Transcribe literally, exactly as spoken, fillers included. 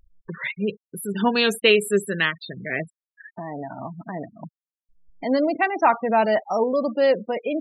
Right. This is homeostasis in action, guys. I know. I know. And then we kind of talked about it a little bit, but in